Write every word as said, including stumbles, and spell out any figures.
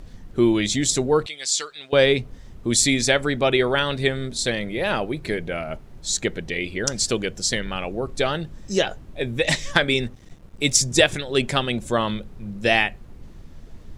who is used to working a certain way, who sees everybody around him saying, yeah, we could uh, skip a day here and still get the same amount of work done. Yeah. I mean, it's definitely coming from that